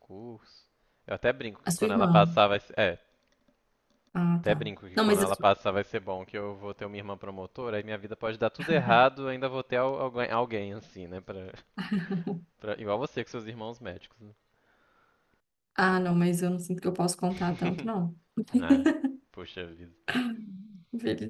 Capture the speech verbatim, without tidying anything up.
curso. Eu até brinco A que sua quando ela irmã. passar vai ser. É, Ah, até tá. brinco que Não, quando mas a ela sua. passar vai ser bom, que eu vou ter uma irmã promotora, aí minha vida pode dar tudo errado, ainda vou ter al- alguém, alguém assim, né? Pra, pra- igual você com seus irmãos médicos, né? Ah, não, mas eu não sinto que eu posso contar tanto, não. Ah, poxa vida.